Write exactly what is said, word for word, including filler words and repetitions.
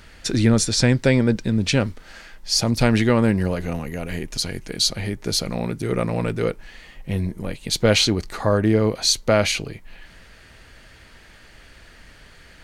So, you know, it's the same thing in the in the gym. Sometimes you go in there and you're like, oh my God, I hate this, I hate this, I hate this, I don't want to do it, I don't want to do it. And like, especially with cardio, especially,